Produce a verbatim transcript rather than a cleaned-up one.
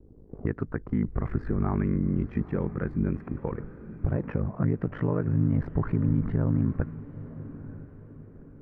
Je to taký profesionálny ničiteľ prezidentských volieb. Prečo? Je to človek s nespochybniteľným